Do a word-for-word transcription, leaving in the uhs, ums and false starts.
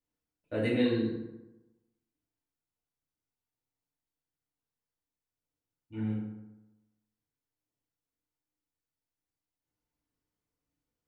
فدي من. مم.